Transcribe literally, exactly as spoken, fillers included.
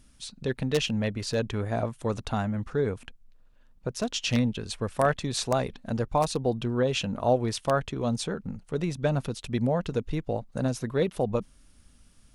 their condition may be said to have for the time improved. But such changes were far too slight, and their possible duration always far too uncertain, for these benefits to be more to the people than as the grateful but